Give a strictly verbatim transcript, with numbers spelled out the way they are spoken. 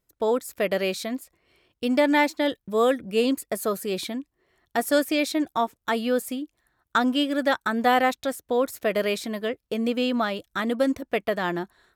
sports federations, international world games association, association of IOC, അംഗീകൃത അന്താരാഷ്ട്ര sports ഫെഡറേഷനുകൾ എന്നിവയുമായി അനുബന്ധപ്പെട്ടതാണ്